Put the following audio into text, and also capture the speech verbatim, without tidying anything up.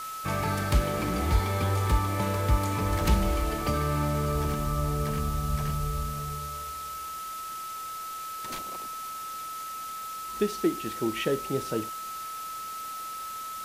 This feature is called Shaping a Safe